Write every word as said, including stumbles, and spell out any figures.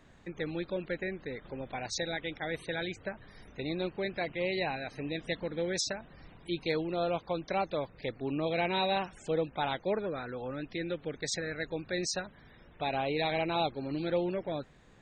Gente muy competente como para ser la que encabece la lista, teniendo en cuenta que ella es de ascendencia cordobesa y que uno de los contratos que pugnó Granada fueron para Córdoba. Luego no entiendo por qué se le recompensa para ir a Granada como número uno cuando